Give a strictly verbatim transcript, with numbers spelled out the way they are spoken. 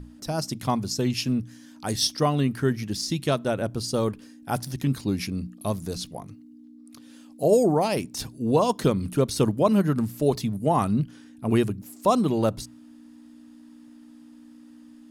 fantastic conversation. I strongly encourage you to seek out that episode after the conclusion of this one. All right, welcome to episode one hundred forty-one, and we have a fun little episode